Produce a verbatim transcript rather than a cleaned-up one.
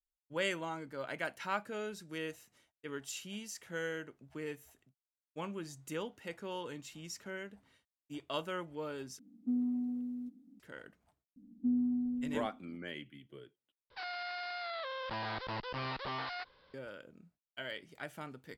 way long ago. I got tacos with, they were cheese curd with, one was dill pickle and cheese curd. The other was curd. And rotten, it, maybe, but good. All right, I found the pic.